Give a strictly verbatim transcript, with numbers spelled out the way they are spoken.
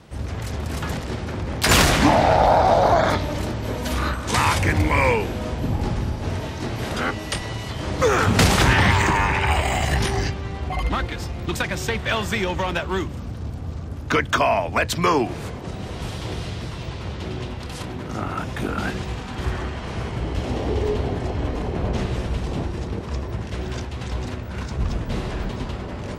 Lock and load. Marcus, looks like a safe L Z over on that roof. Good call. Let's move. Oh, good.